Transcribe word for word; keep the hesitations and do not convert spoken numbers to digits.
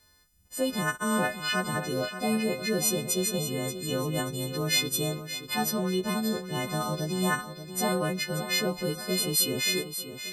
非常阿尔哈达德担任热线接线员有两年多时间，他从黎巴嫩来到澳大利亚，在完成社会科学学士